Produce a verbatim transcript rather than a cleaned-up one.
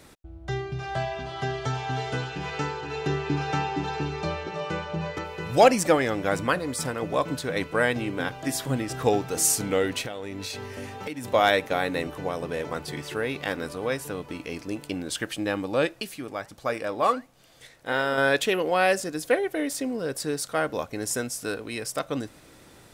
What is going on, guys? My name is Tanner. Welcome to a brand new map. This one is called the Snow Challenge. It is by a guy named Koala Bear one two three, and as always there will be a link in the description down below if you would like to play along. Uh, achievement wise, it is very very similar to Skyblock in a sense that we are stuck on the